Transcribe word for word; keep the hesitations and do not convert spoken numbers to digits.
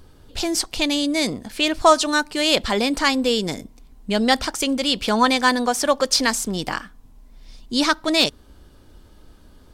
펜소켄에 있는 필퍼 중학교의 발렌타인데이는 몇몇 학생들이 병원에 가는 것으로 끝이 났습니다. 이 학군의